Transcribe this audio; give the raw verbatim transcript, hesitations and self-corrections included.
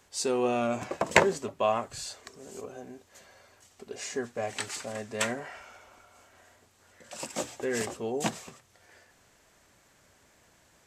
So uh, here's the box. I'm going to go ahead and put the shirt back inside there. Very cool.